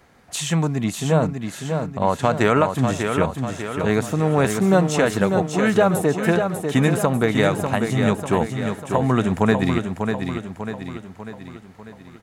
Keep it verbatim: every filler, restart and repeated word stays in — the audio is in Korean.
치신 분들이 있으면, 분들이 있으면 어, 저한테 연락 좀 어, 주십시오. 연락 좀 주십시오. 저희가 수능 후에 숙면 취하시라고 꿀잠 세트, 기능성 베개하고 반신욕조 선물로 좀 보내드리겠습니다.